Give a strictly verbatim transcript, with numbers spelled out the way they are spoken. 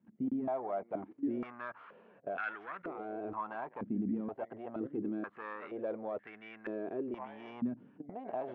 وتحسين الوضع هناك في ليبيا وتقديم الخدمات إلى المواطنين الليبيين من أجل